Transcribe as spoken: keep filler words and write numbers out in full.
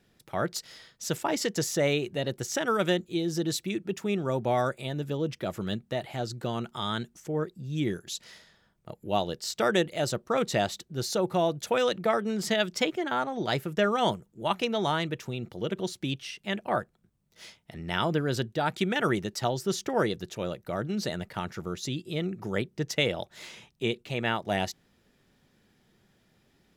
parts. Suffice it to say that at the center of it is a dispute between Robar and the village government that has gone on for years. But while it started as a protest, the so-called toilet gardens have taken on a life of their own, walking the line between political speech and art. And now there is a documentary that tells the story of the toilet gardens and the controversy in great detail. It came out last